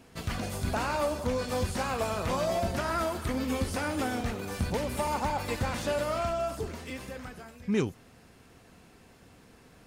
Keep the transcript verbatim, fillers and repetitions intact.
Talco no salão, oh, talco no salão, o forró fica cheiroso e tem mais anime. Meu